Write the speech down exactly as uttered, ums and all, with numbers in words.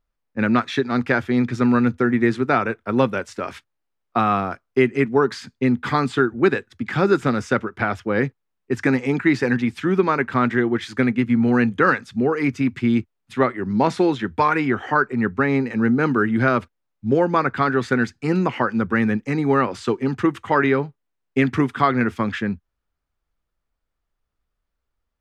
and I'm not shitting on caffeine because I'm running thirty days without it. I love that stuff. Uh, it, it works in concert with it. Because it's on a separate pathway, it's going to increase energy through the mitochondria, which is going to give you more endurance, more A T P throughout your muscles, your body, your heart, and your brain. And remember, you have more mitochondrial centers in the heart and the brain than anywhere else. So improved cardio, improved cognitive function.